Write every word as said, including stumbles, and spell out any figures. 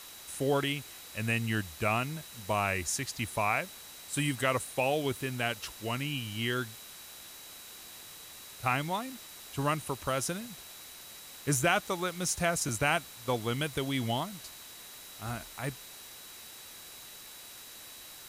forty, and then you're done by sixty-five. So you've got to fall within that twenty-year timeline to run for president. Is that the litmus test? Is that the limit that we want? Uh, I